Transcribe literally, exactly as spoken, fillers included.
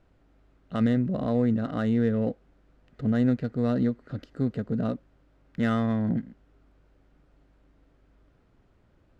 アメンボ青いだあいうえお。隣の客はよく柿食う客だ。にゃーん。